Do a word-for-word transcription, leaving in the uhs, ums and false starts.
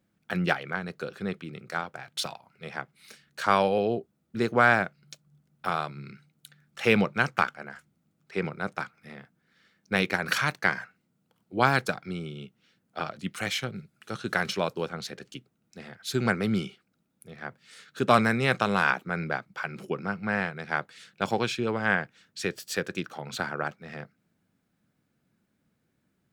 อันใหญ่มากเนี่ยเกิดขึ้นในปีหนึ่งพันเก้าร้อยแปดสิบสองนะครับเขาเรียกว่าเทหมดหน้าตักนะเทหมดหน้าตักนะฮะในการคาดการณ์ว่าจะมีเอ่อ depression ก็คือการชะลอตัวทางเศรษฐกิจนะฮะซึ่งมันไม่มีนะครับคือตอนนั้นเนี่ยตลาดมันแบบผันผวนมากๆนะครับแล้วเขาก็เชื่อว่าเศรษฐกิจของสหรัฐนะฮะ